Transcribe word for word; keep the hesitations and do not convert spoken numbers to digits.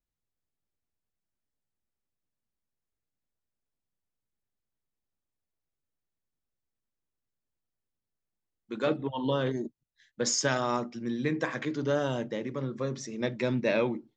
بجد والله. بس من اللي انت حكيته ده تقريبا الفايبس هناك جامده قوي.